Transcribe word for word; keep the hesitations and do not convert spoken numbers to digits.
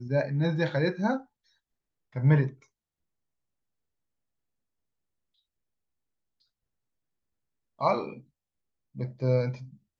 ده الناس دي خدتها كملت. اه بت... انت